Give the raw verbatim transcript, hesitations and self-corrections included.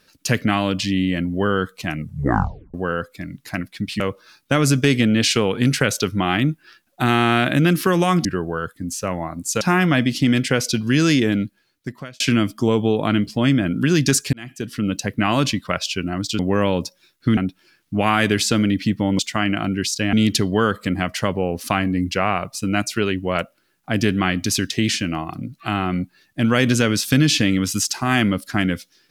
technology and work and work and kind of compute. So that was a big initial interest of mine. Uh, and then for a long computer work and so on. So time I became interested really in the question of global unemployment, really disconnected from the technology question. I was just in the world who and why there's so many people trying to understand need to work and have trouble finding jobs. And that's really what I did my dissertation on. Um, and right as I was finishing, it was this time of kind of